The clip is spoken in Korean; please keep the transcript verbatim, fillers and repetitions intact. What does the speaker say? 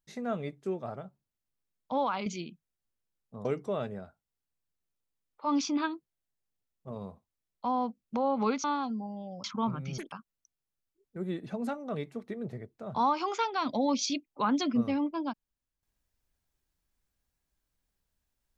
신앙 이쪽 알아? 어, 알지. 어. 걸 거 아니야. 황신항? 어. 어, 뭐, 멀지만, 뭐, 졸업하면 안 음, 되지 않을까? 여기 형산강 이쪽 뛰면 되겠다. 어, 형산강, 어, 집, 완전 근데 어. 형산강.